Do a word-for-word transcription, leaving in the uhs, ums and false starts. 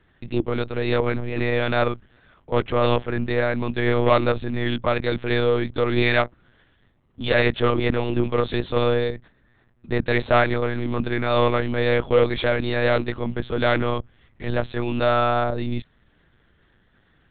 El equipo el otro día, bueno, viene de ganar ocho a dos frente al Montevideo Wanderers en el Parque Alfredo Víctor Viera. Y ha hecho bien un, de un proceso de, de tres años con el mismo entrenador, la misma idea de juego que ya venía de antes con Pesolano en la segunda división.